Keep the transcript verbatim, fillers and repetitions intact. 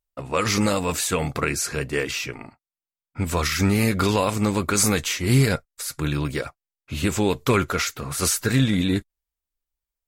важна во всем происходящем». «Важнее главного казначея?» — вспылил я. «Его только что застрелили».